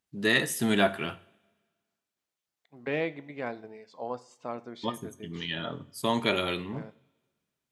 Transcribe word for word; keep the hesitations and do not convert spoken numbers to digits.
D. Simülakra. B gibi geldi neyse. Oasis tarzı bir şey de Basit gibi değil. mi geldi? Son kararın mı? Evet.